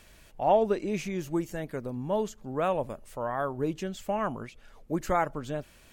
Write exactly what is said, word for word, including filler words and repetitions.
All the issues we think are the most relevant for our region's farmers, we try to present.